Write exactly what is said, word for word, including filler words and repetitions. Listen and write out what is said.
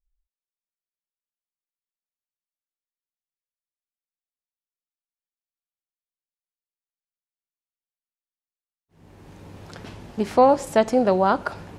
Before starting the work,